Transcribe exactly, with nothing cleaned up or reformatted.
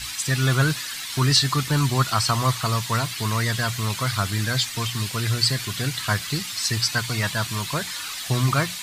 state level police recruitment board আসামৰ ফালৰ পৰা পুনৰ ইয়াতে আপোনালোকৰ হাবিলদাৰ পোষ্ট মুকলি হৈছে টোটেল থাৰ্টি ছিক্সটাকৈ ইয়াতে আপোনালোকৰ হোমগাৰ্ড